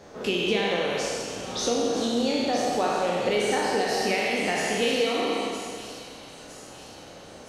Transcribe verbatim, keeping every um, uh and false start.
Que ya no es. Son quinientas cuatro empresas las que hay en Castilla y León